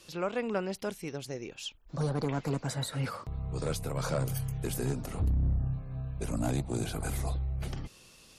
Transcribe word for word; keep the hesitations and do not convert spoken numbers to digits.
los renglones torcidos de Dios. Voy a averiguar qué le pasa a su hijo. Podrás trabajar desde dentro, pero nadie puede saberlo.